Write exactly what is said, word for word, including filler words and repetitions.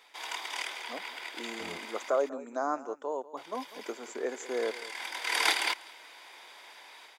¿no? Y lo estaba iluminando todo, pues, ¿no? Entonces él se